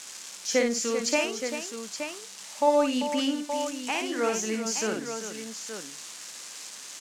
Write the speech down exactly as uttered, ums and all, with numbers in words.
Chen-Su Cheng, Ho Yi Pi, and Roslyn Sun.